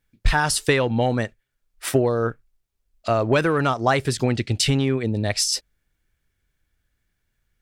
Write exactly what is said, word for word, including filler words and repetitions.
pass-fail moment for uh, whether or not life is going to continue in the next